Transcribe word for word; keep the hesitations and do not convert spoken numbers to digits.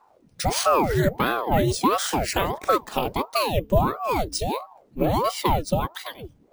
这是日本文学史上不可的第一部日籍文学作品。